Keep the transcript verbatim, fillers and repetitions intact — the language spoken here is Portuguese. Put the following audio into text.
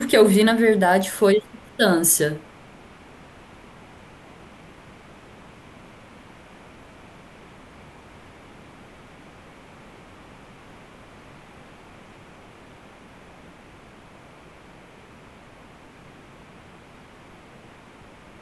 que eu vi, na verdade, foi Substância.